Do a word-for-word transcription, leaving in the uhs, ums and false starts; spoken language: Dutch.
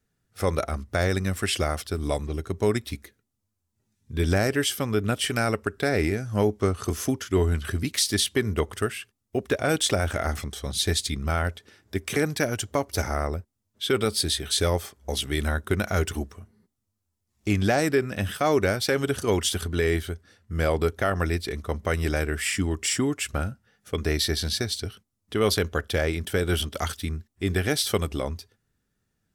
van de aan peilingen verslaafde landelijke politiek. De leiders van de nationale partijen hopen, gevoed door hun gewiekste spindokters, op de uitslagenavond van zestien maart de krenten uit de pap te halen, zodat ze zichzelf als winnaar kunnen uitroepen. In Leiden en Gouda zijn we de grootste gebleven, meldde Kamerlid en campagneleider Sjoerd Sjoerdsma van D zesenzestig, terwijl zijn partij in tweeduizend achttien in de rest van het land